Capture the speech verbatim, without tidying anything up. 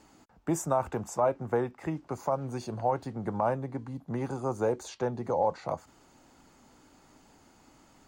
Bis nach dem Zweiten Weltkrieg befanden sich im heutigen Gemeindegebiet mehrere selbstständige Ortschaften.